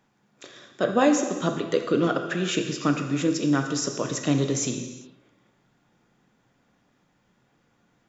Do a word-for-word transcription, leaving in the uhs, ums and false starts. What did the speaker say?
But why is it the public that could not appreciate his contributions enough to support his candidacy?